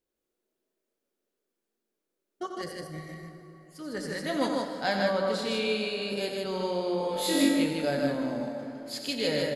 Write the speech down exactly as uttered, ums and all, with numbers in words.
そうですね。そうですね。でも、あの、私、えっと、趣味っていうか、あの、好きで